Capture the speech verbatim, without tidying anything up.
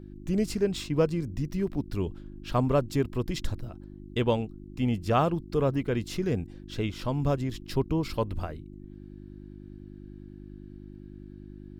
তিনি ছিলেন শিবাজীর দ্বিতীয় পুত্র, সাম্রাজ্যের প্রতিষ্ঠাতা এবং তিনি যার উত্তরাধিকারী ছিলেন সেই সম্ভাজির ছোট সৎ ভাই।